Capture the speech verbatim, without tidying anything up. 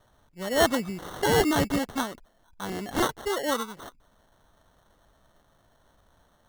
Whatever you say, my dear Count, I am at your orders.